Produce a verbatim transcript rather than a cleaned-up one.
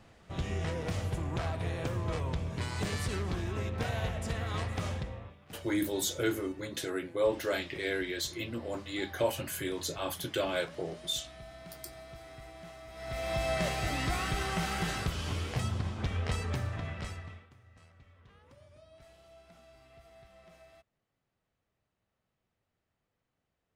Weevils overwinter in well-drained areas in or near cotton fields after diapause.